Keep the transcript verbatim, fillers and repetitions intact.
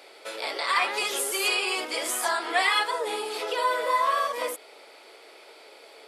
And I can see this unraveling. Your love is